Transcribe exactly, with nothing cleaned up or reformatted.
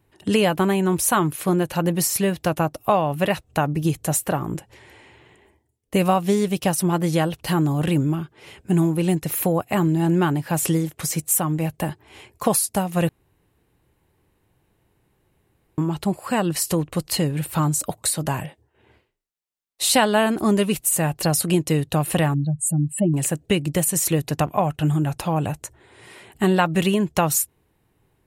Ledarna inom samfundet hade beslutat att avrätta Birgitta Strand. Det var Vivica som hade hjälpt henne att rymma, men hon ville inte få ännu en människas liv på sitt samvete. Kosta vad det om att hon själv stod på tur fanns också där. Källaren under Vittsätra såg inte ut att ha förändrats sedan fängelset byggdes i slutet av artonhundratalet. En labyrint av